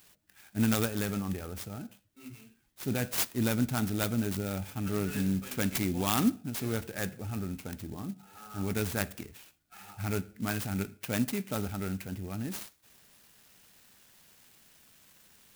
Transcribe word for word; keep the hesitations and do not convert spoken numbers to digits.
and another eleven on the other side. Mm-hmm. So that's eleven times eleven is uh, one hundred twenty-one, and so we have to add one hundred twenty-one. Uh-huh. And what does that give? one hundred minus one hundred twenty plus one hundred twenty-one is?